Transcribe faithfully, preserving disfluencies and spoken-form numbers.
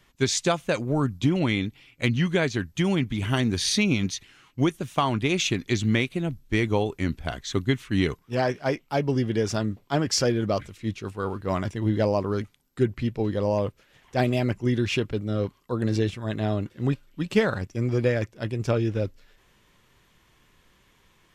the stuff that we're doing and you guys are doing behind the scenes with the foundation is making a big old impact. So good for you. Yeah, I, I, I believe it is. I'm I'm excited about the future of where we're going. I think we've got a lot of really good people. We got a lot of dynamic leadership in the organization right now, and, and we, we care. At the end of the day, I, I can tell you that